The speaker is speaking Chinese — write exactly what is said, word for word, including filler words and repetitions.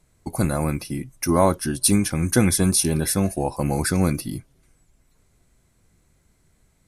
困难问题主要指京城正身其人的生活和谋生问题。